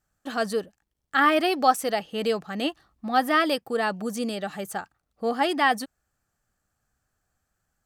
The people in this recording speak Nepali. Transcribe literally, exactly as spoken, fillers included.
हजुर, आएरै बसेर हेऱ्यो भने मजाले कुरा बुझिने रहेछ, हो है दाजु?